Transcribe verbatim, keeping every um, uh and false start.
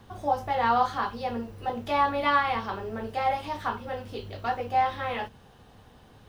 โพสต์ไปแล้วอะค่ะพี่แอมมันมันแก้ไม่ได้อะค่ะมันมันแก้ได้แค่คำที่มันผิดเดี๋ยวก็ไปแก้ให้แล้ว